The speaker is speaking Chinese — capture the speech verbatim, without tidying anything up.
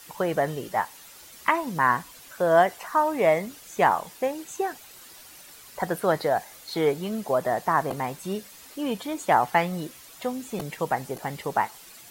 绘本里的艾玛和超人小飞象，它的作者是英国的大卫麦基，预知晓翻译，中信出版集团出版。